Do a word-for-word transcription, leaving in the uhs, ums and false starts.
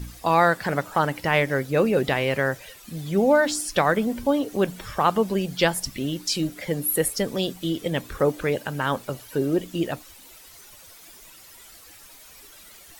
are kind of a chronic dieter, yo-yo dieter, your starting point would probably just be to consistently eat an appropriate amount of food, eat a